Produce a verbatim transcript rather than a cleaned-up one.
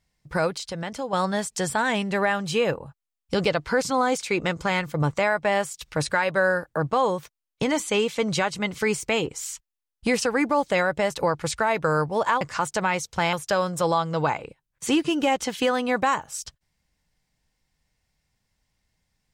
approach to mental wellness designed around you. You'll get a personalized treatment plan from a therapist, prescriber, or both in a safe and judgment-free space. Your Cerebral therapist or prescriber will outline customized plan milestones along the way, so you can get to feeling your best.